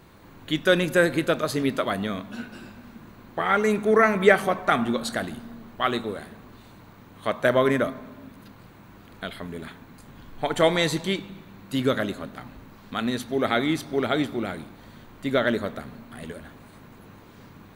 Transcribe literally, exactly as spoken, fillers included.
Kita ni kita, kita tak sempat minta banyak. Paling kurang biar khatam juga sekali. Paling kurang. Khatam baru ni tak? Alhamdulillah. Hak comel sikit, tiga kali khatam. Maknanya sepuluh hari, sepuluh hari, sepuluh hari. Tiga kali khatam. Ha, eloklah.